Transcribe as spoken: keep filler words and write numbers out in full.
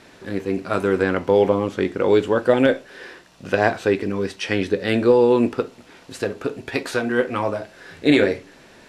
anything other than a bolt-on, so you could always work on it. That, so you can always change the angle and put, instead of putting picks under it and all that. Anyway,